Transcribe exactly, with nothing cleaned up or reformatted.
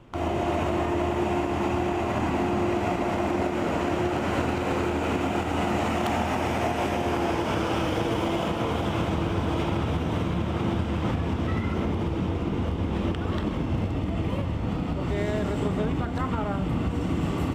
Porque retrocedí la cámara.